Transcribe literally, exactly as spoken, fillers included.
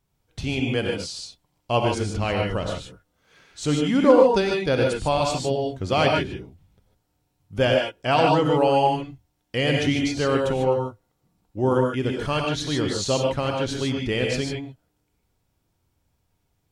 fifteen minutes of his entire presser. So you don't think that it's possible, because I do, that Al Riveron and Gene Steratore were either consciously or subconsciously dancing